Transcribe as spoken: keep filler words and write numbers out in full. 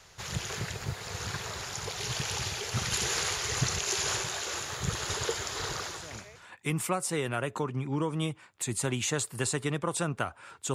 Inflace je na rekordní úrovni tři celá šest procenta, co